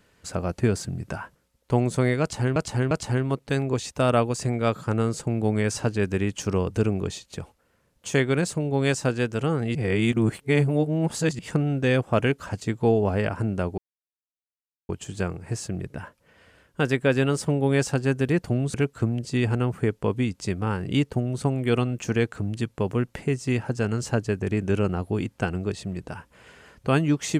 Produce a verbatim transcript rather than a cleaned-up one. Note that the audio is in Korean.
사가 되었습니다. 동성애가 잘못 잘못 잘못된 것이다 라고 생각하는 성공의 사제들이 줄어드는 것이죠. 최근의 성공의 사제들은 이 에이루의 현대화를 가지고 와야 한다고 주장했습니다. 아직까지는 성공의 사제들이 동성애를 금지하는 회법이 있지만 이 동성결혼 주례 금지법을 폐지하자는 사제들이 늘어나고 있다는 것입니다. 또한 육십